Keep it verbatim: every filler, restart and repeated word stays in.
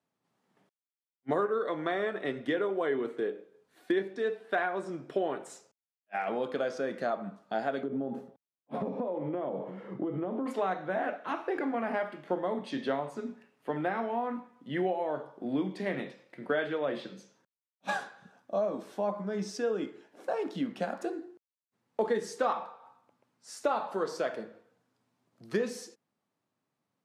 Murder a man and get away with it. fifty thousand points. Ah, what could I say, Captain? I had a good month. Oh no, with numbers like that, I think I'm going to have to promote you, Johnson. From now on, you are Lieutenant. Congratulations. Oh, fuck me silly. Thank you, Captain. Okay, stop. Stop for a second. This